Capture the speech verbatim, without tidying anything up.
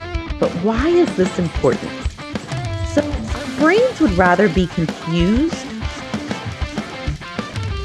But why is this important? So our brains would rather be confused